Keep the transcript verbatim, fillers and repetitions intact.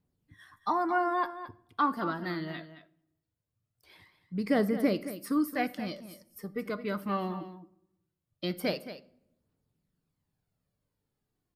Oh, I don't care about none of that. Because it takes two seconds to pick up your phone and text.